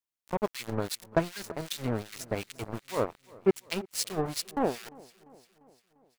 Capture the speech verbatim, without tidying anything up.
probably the most famous engineering estate in the world. It's eight stories tall.